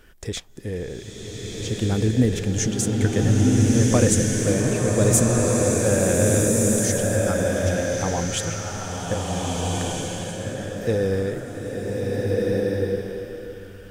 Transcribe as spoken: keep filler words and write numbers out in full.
teş, e, şekillendirdiğine ilişkin düşüncesinin kökeni e, Pares'e dayanır ve Pares'in e, düşüncelerinden önce tamammıştır. E, e,